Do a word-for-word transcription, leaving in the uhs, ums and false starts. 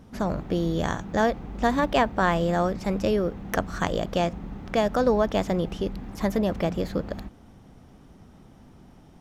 สองปีอะแล้วแล้วถ้าแกไปแล้วฉันจะอยู่กับใครอะแกแกก็รู้ว่าแกสนิทที่ฉันสนิทกับแกที่สุดอะ